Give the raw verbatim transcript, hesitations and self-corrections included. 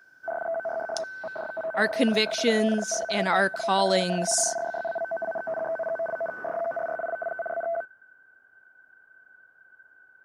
our convictions and our callings